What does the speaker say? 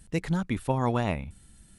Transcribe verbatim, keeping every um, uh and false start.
They cannot be far away.